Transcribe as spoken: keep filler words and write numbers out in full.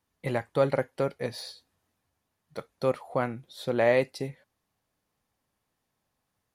El actual rector es: Doctor Juan Solaeche.